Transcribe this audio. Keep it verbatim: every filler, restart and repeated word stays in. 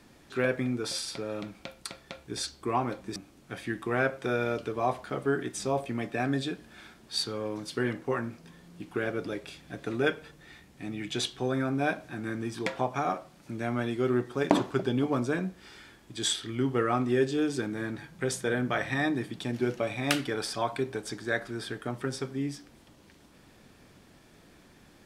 Grabbing this um, this grommet. This, if you grab the, the valve cover itself, you might damage it. So it's very important you grab it like at the lip and you're just pulling on that, and then these will pop out. And then when you go to replace, to put the new ones in, you just lube around the edges and then press that in by hand. If you can't do it by hand, get a socket that's exactly the circumference of these.